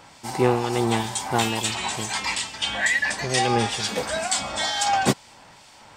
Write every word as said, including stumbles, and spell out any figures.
Yung ano niya, camera. Tingnan naman siya.